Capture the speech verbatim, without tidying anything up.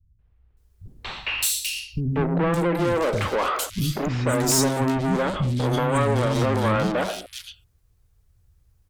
Eggwanga ly'Abatwa lisangibwa mu bibira mu mawanga nga Rwanda,